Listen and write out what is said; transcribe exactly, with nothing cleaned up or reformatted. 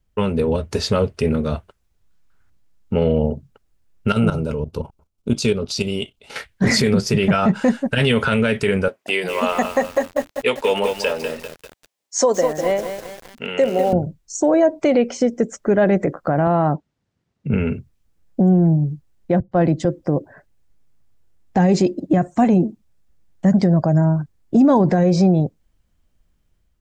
論で終わってしまうっていうのが、もう何なんだろうと。宇宙の塵、宇宙の塵が何を考えてるんだっていうのは、よく思っちゃうんだよね。そうだよね。うん、でも、そうやって歴史って作られていくから、うん。うん。やっぱりちょっと、大事、やっぱり、なんていうのかな。今を大事に